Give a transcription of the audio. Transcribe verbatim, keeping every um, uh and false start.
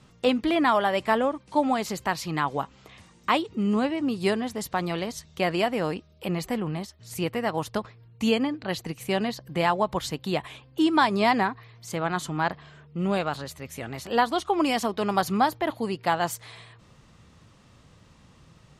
En plena ola de calor, ¿cómo es estar sin agua? Hay nueve millones de españoles que a día de hoy, en este lunes siete de agosto, tienen restricciones de agua por sequía y mañana se van a sumar nuevas restricciones. Las dos comunidades autónomas más perjudicadas